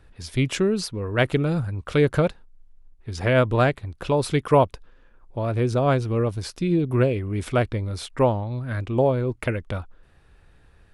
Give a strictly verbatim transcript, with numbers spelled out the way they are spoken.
His features were regular and clear-cut, his hair black and closely cropped, while his eyes were of a steel gray, reflecting a strong and loyal character.